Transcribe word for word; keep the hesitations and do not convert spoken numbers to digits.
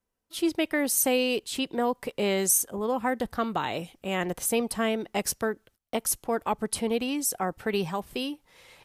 Cheesemakers say cheap milk is a little hard to come by, and at the same time, export export opportunities are pretty healthy.